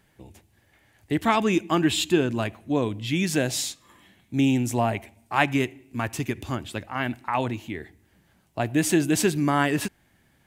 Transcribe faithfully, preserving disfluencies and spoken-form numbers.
They probably understood like, whoa, Jesus means like I get my ticket punched, like I'm out of here. Like this is this is my this is